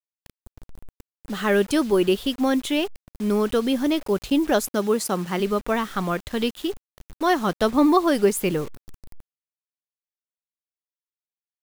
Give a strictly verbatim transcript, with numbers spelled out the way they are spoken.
ভাৰতীয় বৈদেশিক মন্ত্ৰীয়ে নোট অবিহনে কঠিন প্ৰশ্নবোৰ চম্ভালিব পৰা সামৰ্থ্য দেখি মই হতভম্ব হৈ গৈছিলোঁ।